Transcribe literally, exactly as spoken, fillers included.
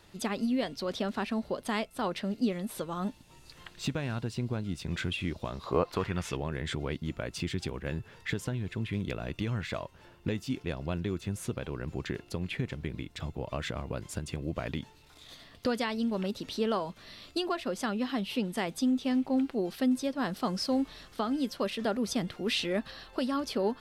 一家医院昨天发生火灾，造成一人死亡。西班牙的新冠疫情持续缓和，昨天的死亡人数为一百七十九人，是三月中旬以来第二少，累计两万六千四百多人不治，总确诊病例超过二十二万三千五百例。多家英国媒体披露，英国首相约翰逊在今天公布分阶段放松防疫措施的路线图时，会要求